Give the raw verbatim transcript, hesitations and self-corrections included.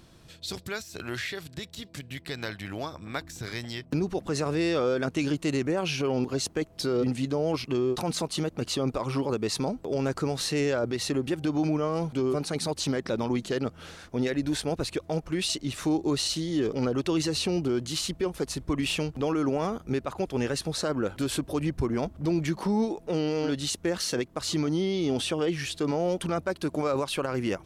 Sur place, le chef d'équipe du canal du Loing, Max Régnier. Nous, pour préserver euh, l'intégrité des berges, on respecte une vidange de trente centimètres maximum par jour d'abaissement. On a commencé à baisser le bief de Beaumoulin de vingt-cinq centimètres là, dans le week-end. On y allait doucement parce qu'en plus, il faut aussi, on a l'autorisation de dissiper en fait, cette pollution dans le Loing, mais par contre, on est responsable de ce produit polluant. Donc du coup, on le disperse avec parcimonie et on surveille justement tout l'impact qu'on va avoir sur la rivière.